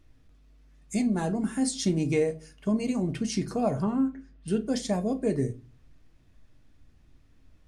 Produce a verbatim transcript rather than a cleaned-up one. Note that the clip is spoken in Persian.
این معلوم هست چی میگه؟ تو میری اون تو چی کار ها؟ زود باش جواب بده.